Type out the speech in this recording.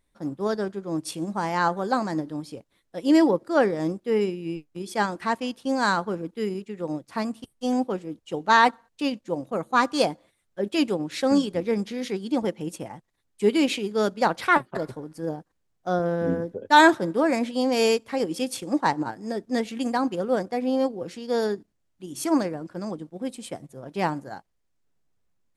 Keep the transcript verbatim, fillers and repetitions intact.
很多的这种情怀啊或浪漫的东西。呃，因为我个人对于像咖啡厅啊，或者对于这种餐厅或者酒吧这种或者花店，呃，这种生意的认知是一定会赔钱，绝对是一个比较差的投资。呃，当然很多人是因为他有一些情怀嘛，那那是另当别论。但是因为我是一个理性的人，可能我就不会去选择这样子。